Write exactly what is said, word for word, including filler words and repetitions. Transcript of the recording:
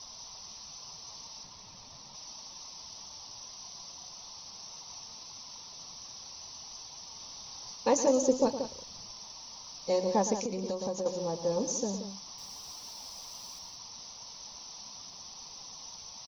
Mas se você pode... É, no caso, você queria então fazer alguma dança?